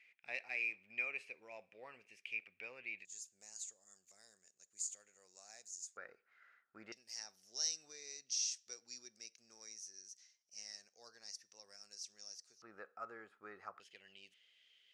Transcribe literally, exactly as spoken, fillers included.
I, I've noticed that we're all born with this capability to just master our environment. Like we started our lives this way. We didn't have language, but we would make noises and organize people around us and realize quickly that others would help us get our needs.